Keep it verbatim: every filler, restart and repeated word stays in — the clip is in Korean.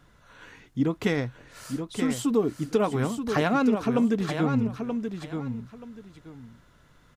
이렇게 이렇게 쓸 수도 있더라고요. 쓸 수도 다양한 있더라고요. 칼럼들이 다양한 지금 칼럼들이 지금 칼럼들이 지금